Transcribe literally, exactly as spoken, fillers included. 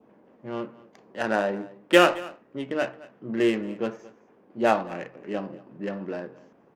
You know, ya lah, you cannot you cannot blame because young right, young young bloods.